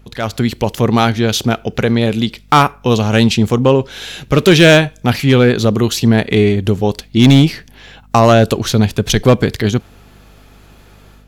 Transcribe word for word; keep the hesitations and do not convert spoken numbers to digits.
podcastových platformách, že jsme o Premier League a o zahraničním fotbalu, protože na chvíli zabrousíme i do vod jiných, ale to už se nechte překvapit. Každopádně